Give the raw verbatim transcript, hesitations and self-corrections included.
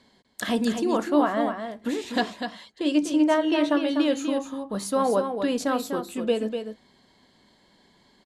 哎，你听我说完，不是这这一个清单列上面列出，我希望我对象所具备的。